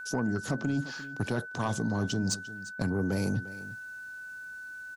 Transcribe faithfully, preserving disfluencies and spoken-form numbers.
form your company, protect profit margins, and remain